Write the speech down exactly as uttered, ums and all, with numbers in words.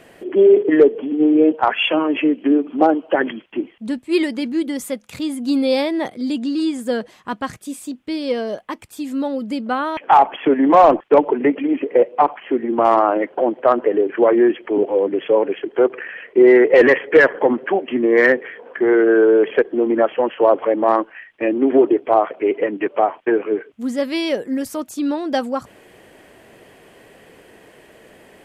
Et les Guinéens a changé de mentalité. Depuis le début de cette crise guinéenne, l'Église a participé euh, activement au débat. Absolument. Donc l'Église est absolument contente, elle est joyeuse pour euh, le sort de ce peuple et elle espère, comme tout Guinéen, que cette nomination soit vraiment un nouveau départ et un départ heureux. Vous avez le sentiment d'avoir